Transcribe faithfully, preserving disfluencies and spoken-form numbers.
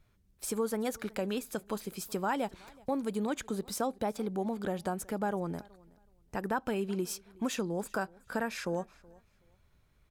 Всего за несколько месяцев после фестиваля он в одиночку записал пять альбомов гражданской обороны. Тогда появились «Мышеловка», «Хорошо»,